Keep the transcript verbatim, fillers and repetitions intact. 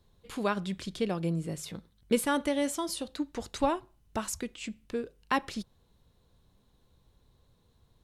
pouvoir dupliquer l'organisation. Mais c'est intéressant surtout pour toi parce que tu peux appliquer